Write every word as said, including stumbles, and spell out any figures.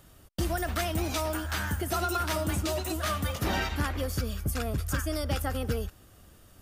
He want a brand new homie, cause all of my homies smoking. Pop your shit, twin. Chicks in the back talking big.